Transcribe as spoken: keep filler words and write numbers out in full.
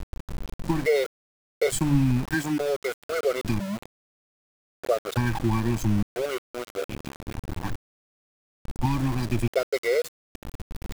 Porque es un, es un modo que es muy bonito, ¿no? Cuando sabes jugar es un muy, muy bonito de jugar. Por lo gratificante que es